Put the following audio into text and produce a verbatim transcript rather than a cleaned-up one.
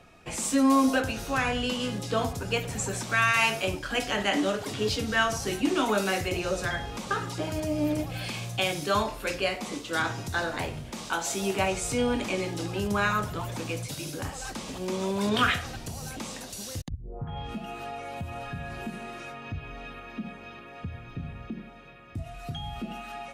soon, but before I leave, don't forget to subscribe and click on that notification bell so you know when my videos are popping. And don't forget to drop a like. I'll see you guys soon, and in the meanwhile, don't forget to be blessed. Mwah!